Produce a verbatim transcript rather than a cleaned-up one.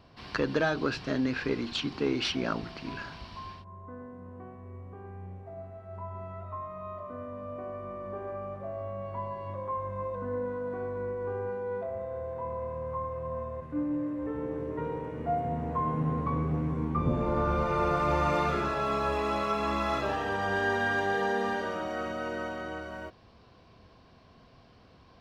că dragostea nefericită e și ea utilă.